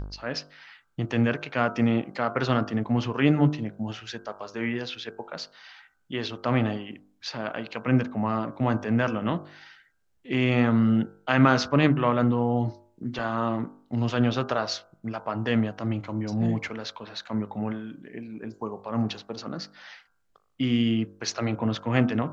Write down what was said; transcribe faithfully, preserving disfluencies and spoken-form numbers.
¿sabes? Y entender que cada, tiene, cada persona tiene como su ritmo, tiene como sus etapas de vida, sus épocas, y eso también hay, o sea, hay que aprender cómo a, cómo a entenderlo, ¿no? Eh, Además, por ejemplo, hablando ya unos años atrás, la pandemia también cambió Sí, mucho las cosas, cambió como el, el, el juego para muchas personas. Y pues también conozco gente, ¿no?